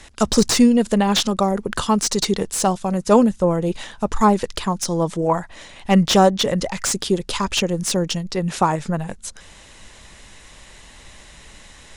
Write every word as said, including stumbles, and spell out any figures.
A platoon of the National Guard would constitute itself on its own authority a private council of war, and judge and execute a captured insurgent in five minutes.